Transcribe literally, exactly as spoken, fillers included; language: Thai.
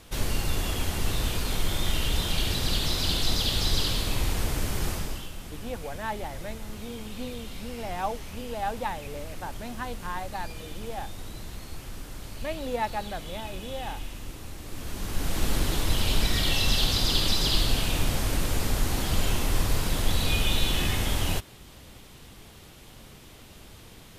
ที่หัวหน้าใหญ่แม่งยิ่งยิ่งยิ่งแล้วยิ่งแล้วใหญ่เลยสัตว์แม่งให้ท้ายกันไอ้เหี้ยแม่งเลียกันแบบนี้ไอ้เหี้ย